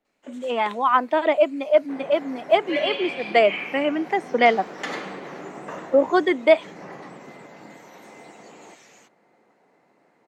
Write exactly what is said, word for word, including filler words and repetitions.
يعني هو عنترة ابن ابن ابن ابن ابن شداد، فاهم انت السلالة. وخد الضحك.